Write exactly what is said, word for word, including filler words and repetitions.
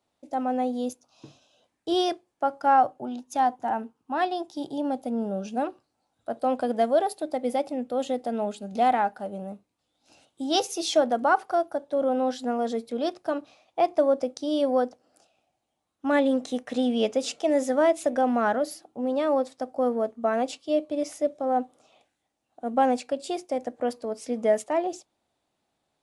там она есть. И пока улетята маленькие, им это не нужно. Потом, когда вырастут, обязательно тоже это нужно для раковины. И есть еще добавка, которую нужно ложить улиткам. Это вот такие вот маленькие креветочки. Называется гомарус. У меня вот в такой вот баночке я пересыпала. Баночка чистая, это просто вот следы остались.